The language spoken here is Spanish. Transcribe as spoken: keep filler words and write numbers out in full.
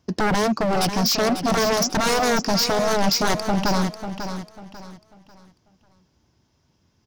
Turín Comunicación y de Maestrado en Educación de la Universidad Cultural.